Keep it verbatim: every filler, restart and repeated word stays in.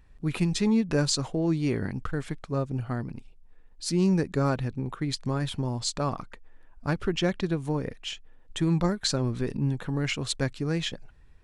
We continued thus a whole year in perfect love and harmony. Seeing that God had increased my small stock, I projected a voyage, to embark some of it in a commercial speculation.